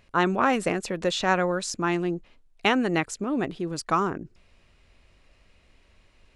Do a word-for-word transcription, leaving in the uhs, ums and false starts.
"I'm wise," answered the shadower, smiling, and the next moment he was gone.